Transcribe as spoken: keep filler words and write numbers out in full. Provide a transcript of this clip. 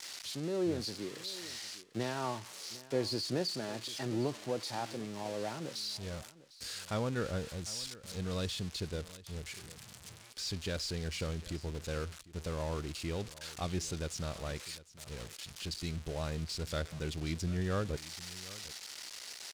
millions of years. Now there's this mismatch, and look what's happening all around us. Yeah. I wonder, uh, as in relation to the, you know, suggesting or showing people that they're that they're already healed. Obviously, that's not like, you know, just being blind to the fact that there's weeds in your yard. Like,